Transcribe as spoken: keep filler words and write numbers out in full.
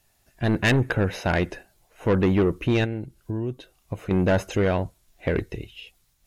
An anchor site for the European Route of Industrial Heritage.